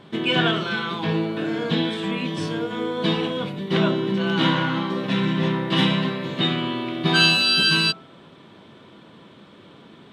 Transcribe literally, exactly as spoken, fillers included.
Get along the streets of Crocodile.